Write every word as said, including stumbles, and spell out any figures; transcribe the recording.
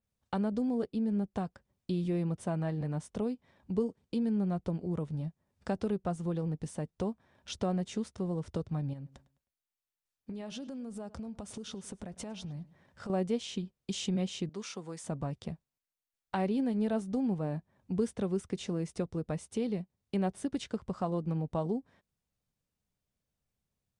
Она думала именно так, и ее эмоциональный настрой был именно на том уровне, который позволил написать то, что она чувствовала в тот момент. Неожиданно за окном послышался протяжный, холодящий и щемящий душу вой собаки. Арина, не раздумывая, быстро выскочила из теплой постели и на цыпочках по холодному полу